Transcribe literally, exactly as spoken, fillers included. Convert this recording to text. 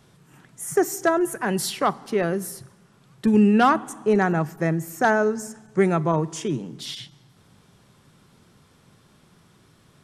Systems and structures do not in and of themselves bring about change.